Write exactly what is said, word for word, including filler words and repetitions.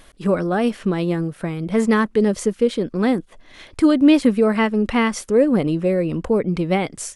Your life, my young friend, has not been of sufficient length to admit of your having passed through any very important events.